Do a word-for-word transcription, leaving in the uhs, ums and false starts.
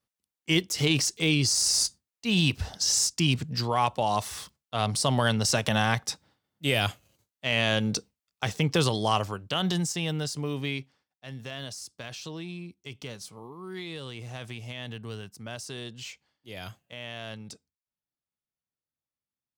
it takes a steep, steep drop off um, somewhere in the second act. Yeah. And I think there's a lot of redundancy in this movie. And then especially it gets really heavy handed with its message. Yeah. And